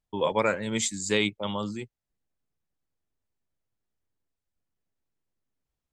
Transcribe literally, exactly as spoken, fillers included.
هو عباره عن ايه؟ مش ازاي، فاهم قصدي؟